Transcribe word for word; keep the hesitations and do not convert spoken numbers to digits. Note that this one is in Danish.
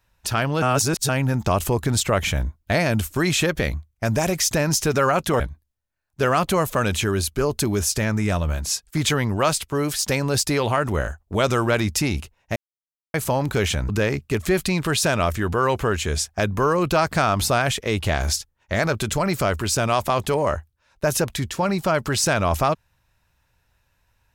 timeless design and thoughtful construction, and free shipping, and that extends to their outdoor. Their outdoor furniture is built to withstand the elements, featuring rust-proof stainless steel hardware, weather-ready teak, and foam cushion. Today, get fifteen percent off your Burrow purchase at burrow.com slash ACAST, and up to twenty-five percent off outdoor. That's up to twenty-five percent off out.